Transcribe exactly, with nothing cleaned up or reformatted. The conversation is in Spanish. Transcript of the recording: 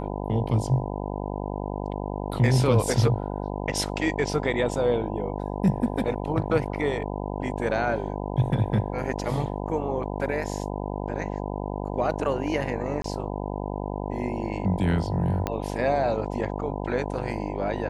¿Cómo pasó? ¿Cómo Eso, pasó? eso, eso, que- eso quería saber yo. El punto es que, literal, nos echamos como tres, tres, cuatro días en eso. Y, Dios mío. o sea, los días completos y vaya,